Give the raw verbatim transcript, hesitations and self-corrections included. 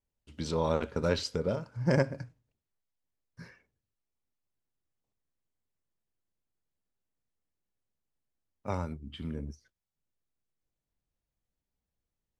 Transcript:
biz o arkadaşlara. Amin cümlemiz.